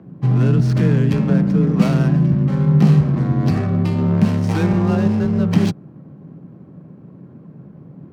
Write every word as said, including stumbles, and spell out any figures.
That'll scare you back to life. Thin line in the